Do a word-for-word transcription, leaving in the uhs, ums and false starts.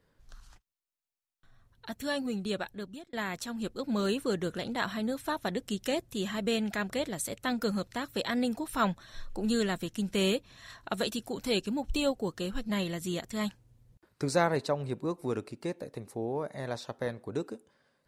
À, thưa anh Huỳnh Điệp ạ, được biết là trong hiệp ước mới vừa được lãnh đạo hai nước Pháp và Đức ký kết thì hai bên cam kết là sẽ tăng cường hợp tác về an ninh quốc phòng cũng như là về kinh tế. À, vậy thì cụ thể cái mục tiêu của kế hoạch này là gì ạ thưa anh? Thực ra thì trong hiệp ước vừa được ký kết tại thành phố Aix-la-Chapelle của Đức ấy,